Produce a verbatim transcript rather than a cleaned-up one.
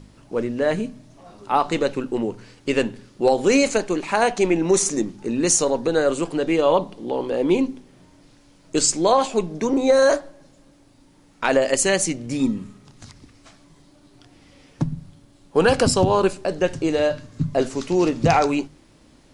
ولله عاقبة الأمور. إذن وظيفة الحاكم المسلم اللي لسه ربنا يرزقنا به يا رب اللهم آمين إصلاح الدنيا على أساس الدين. هناك صوارف أدت إلى الفتور الدعوي